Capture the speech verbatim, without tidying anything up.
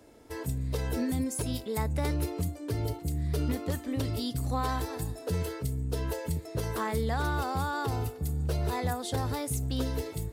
Même si la tête ne peut plus y croire, alors, alors je respire